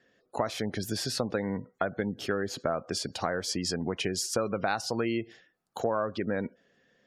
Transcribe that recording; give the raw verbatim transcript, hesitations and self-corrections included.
question, because this is something I've been curious about this entire season, which is, so the Vasily core argument